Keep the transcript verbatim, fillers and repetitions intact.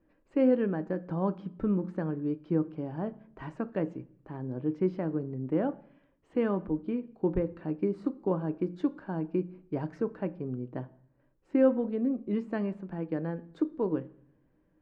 새해를 맞아 더 깊은 묵상을 위해 기억해야 할 다섯 가지 단어를 제시하고 있는데요. 세어보기, 고백하기, 숙고하기, 축하하기, 약속하기입니다. 세어보기는 일상에서 발견한 축복을